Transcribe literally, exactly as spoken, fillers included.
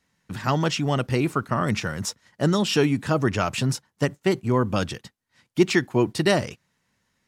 how much you want to pay for car insurance, and they'll show you coverage options that fit your budget. Get your quote today